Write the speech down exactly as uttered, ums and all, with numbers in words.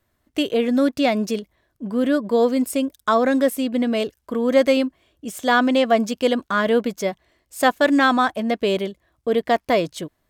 ആയിരത്തിഎഴുന്നൂറ്റിഅഞ്ചിൽ ഗുരു ഗോവിന്ദ് സിംഗ് ഔറംഗസീബിനുമേൽ ക്രൂരതയും ഇസ്ലാമിനെ വഞ്ചിക്കലും ആരോപിച്ച് സഫർനാമ എന്ന പേരിൽ ഒരു കത്തയച്ചു.